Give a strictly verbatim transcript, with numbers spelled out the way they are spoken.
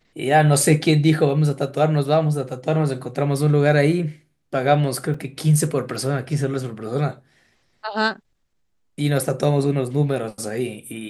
Y ya no sé quién dijo, vamos a tatuarnos, vamos a tatuarnos, encontramos un lugar ahí, pagamos creo que quince por persona, quince dólares por persona, Ajá. y nos tatuamos unos números ahí.